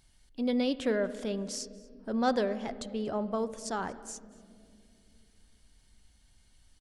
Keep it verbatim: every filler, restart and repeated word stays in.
In the nature of things, her mother had to be on both sides.